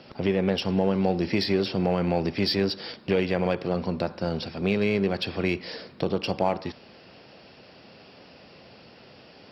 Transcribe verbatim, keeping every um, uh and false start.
Evidentment són moments molt difícils, són moments molt difícils. Jo ja me vaig posar en contacte amb la família, li vaig oferir tot el suport.